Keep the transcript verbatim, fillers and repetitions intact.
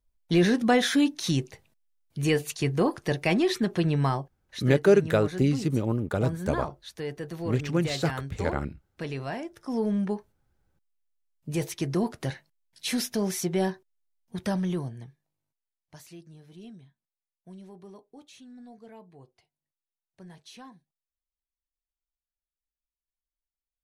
лежит большой кит. Детский доктор, конечно, понимал, что मैं कर गलती से मैं उन गलत दवा मैं चुन सक फेरान поливает клумбу. Детский доктор чувствовал себя утомленным. В последнее время у него было очень много работы. По ночам